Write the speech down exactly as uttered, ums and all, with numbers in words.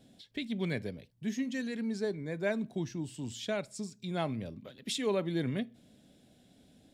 Peki bu ne demek? Düşüncelerimize neden koşulsuz, şartsız inanmayalım? Böyle bir şey olabilir mi?